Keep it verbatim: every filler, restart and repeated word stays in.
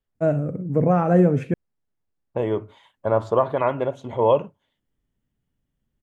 آه، بالراحه عليا مش كده. ايوه. انا بصراحه كان عندي نفس الحوار.